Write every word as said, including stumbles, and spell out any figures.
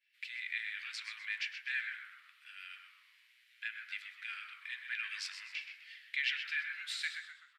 que é razoavelmente bem, uh, bem divulgado em Belo Horizonte, que já tem um certo